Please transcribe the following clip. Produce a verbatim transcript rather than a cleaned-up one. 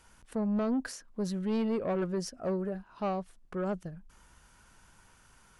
for Monks was really Oliver's older half-brother.